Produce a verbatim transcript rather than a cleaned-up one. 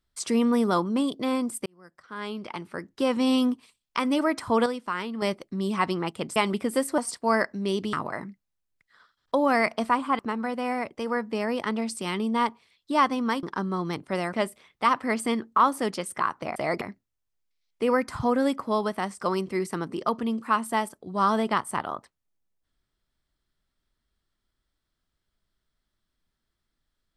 extremely low maintenance. They were kind and forgiving, and they were totally fine with me having my kids again because this was for maybe an hour. Or if I had a member there, they were very understanding that, yeah, they might need a moment for their, because that person also just got there. They were totally cool with us going through some of the opening process while they got settled.